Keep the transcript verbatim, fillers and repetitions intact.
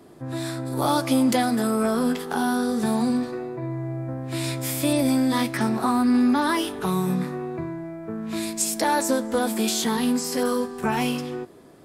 Walking down the road alone, feeling like I'm on my own. Stars above, they shine so bright.